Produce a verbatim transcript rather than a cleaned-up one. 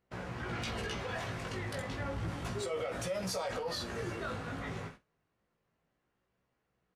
So I've got ten cycles.